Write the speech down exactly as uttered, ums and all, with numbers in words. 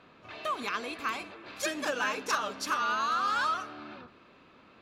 豆芽擂台真的来找茬。